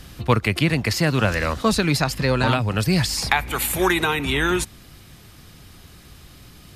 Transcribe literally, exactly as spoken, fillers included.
porque quieren que sea duradero. José Luis Astreola. Hola, buenos días.